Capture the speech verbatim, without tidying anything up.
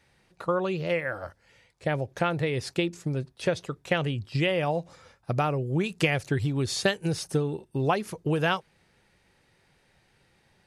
Curly hair. Cavalcante escaped from the Chester County Jail about a week after he was sentenced to life without